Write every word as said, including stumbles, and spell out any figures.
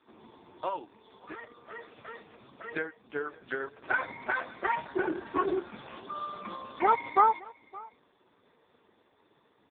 Oh. Derp, derp, derp.